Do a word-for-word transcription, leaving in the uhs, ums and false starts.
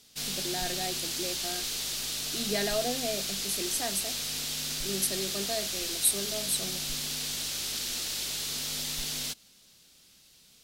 súper larga y compleja, y ya a la hora de especializarse se dio cuenta de que los sueldos son